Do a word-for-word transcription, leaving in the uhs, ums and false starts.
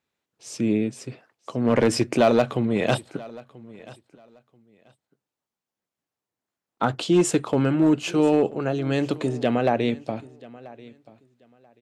Sí, sí. Como reciclar la comida. Aquí se come mucho un alimento que se llama la arepa.